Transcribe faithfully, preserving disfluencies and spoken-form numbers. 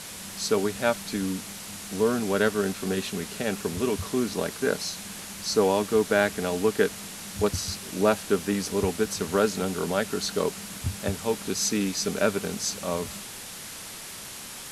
So we have to learn whatever information we can from little clues like this. So I'll go back and I'll look at what's left of these little bits of resin under a microscope and hope to see some evidence of